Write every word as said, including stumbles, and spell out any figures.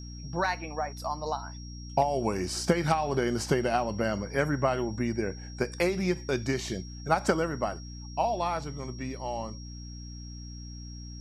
bragging rights on the line. Always. State holiday in the state of Alabama. Everybody will be there. The eightieth edition. And I tell everybody, all eyes are going to be on